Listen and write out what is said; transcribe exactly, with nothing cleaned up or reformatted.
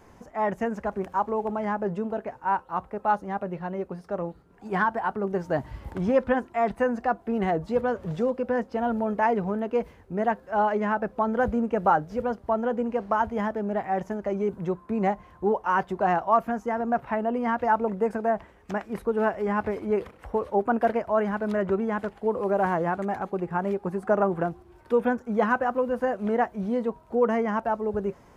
AdSense का pin आप लोगों को मैं यहाँ पे जूम करके आ, आपके पास यहाँ पे दिखाने की कोशिश कर रहा हूँ। यहाँ पे आप लोग देख सकते हैं ये फ्रेंड्स एडसेंस का पिन है जी प्लस, जो कि फ्रेंड्स चैनल मोनेटाइज होने के मेरा यहाँ पे पंद्रह दिन के बाद जी प्लस पंद्रह दिन के बाद यहाँ पे मेरा एडसेंस का ये जो पिन है वो आ चुका है। और फ्रेंड्स यहाँ पे मैं फाइनली यहाँ पे आप लोग देख सकते हैं मैं इसको जो है यहाँ पे ये ओपन करके और यहाँ पे मेरा जो भी यहाँ पे कोड वगैरह है यहाँ पे मैं आपको दिखाने की कोशिश कर रहा हूँ फ्रेंड्स। तो फ्रेंड्स यहाँ पे आप लोग जैसे मेरा ये जो कोड है यहाँ पे आप लोगों को दिख